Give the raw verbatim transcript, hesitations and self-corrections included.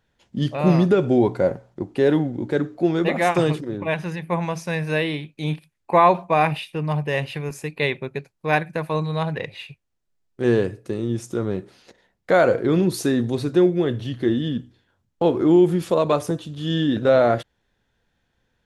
E Ah, comida boa, cara. Eu quero, eu quero comer bastante legal. Com mesmo. essas informações aí, em qual parte do Nordeste você quer ir? Porque claro que tá falando do Nordeste. É, tem isso também. Cara, eu não sei, você tem alguma dica aí? Ó, eu ouvi falar bastante de da